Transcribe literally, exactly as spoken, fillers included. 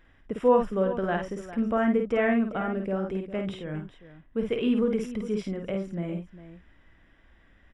The fourth Lord Bellasis combined the daring of Armigell the adventurer with the evil disposition of Esme.